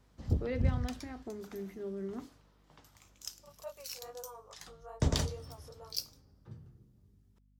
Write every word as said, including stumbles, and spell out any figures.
Böyle bir anlaşma yapmamız mümkün olur mu? Tabii ki, neden olmasın, zaten buraya hazırlandık.